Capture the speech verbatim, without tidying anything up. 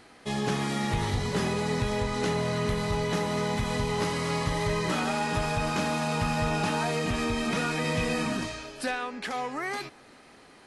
Down corridor.